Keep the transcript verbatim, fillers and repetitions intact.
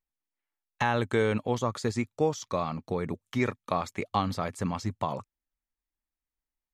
Älköön osaksesi koskaan koidu kirkkaasti ansaitsemasi palkka.